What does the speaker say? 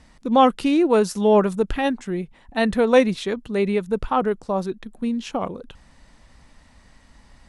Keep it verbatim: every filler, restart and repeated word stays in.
The Marquis was Lord of the Pantry, and her ladyship Lady of the Powder-Closet to Queen Charlotte.